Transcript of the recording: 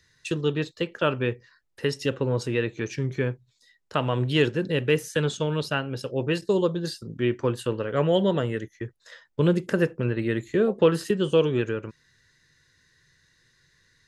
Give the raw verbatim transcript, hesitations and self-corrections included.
üç yılda bir tekrar bir test yapılması gerekiyor. Çünkü tamam girdin. E beş sene sonra sen mesela obez de olabilirsin bir polis olarak ama olmaman gerekiyor. Buna dikkat etmeleri gerekiyor. Polisi de zor görüyorum.